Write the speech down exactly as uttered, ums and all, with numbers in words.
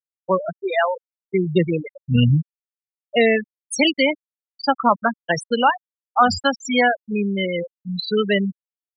og det er jo det er virkelig lækkert. Mm-hmm. Øh, til det, så kommer ristet løg, og så siger min, øh, min søde ven